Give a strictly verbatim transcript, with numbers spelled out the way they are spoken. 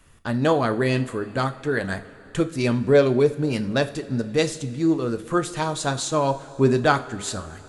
I know I ran for a doctor, and I took the umbrella with me and left it in the vestibule of the first house I saw with a doctor sign.